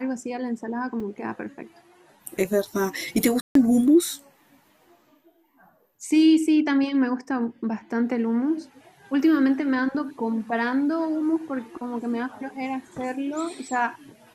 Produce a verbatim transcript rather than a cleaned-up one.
algo así a la ensalada como queda perfecto. Es verdad. ¿Y te gusta el hummus? Sí, sí, también me gusta bastante el hummus. Últimamente me ando comprando hummus porque como que me da flojera hacerlo. O sea,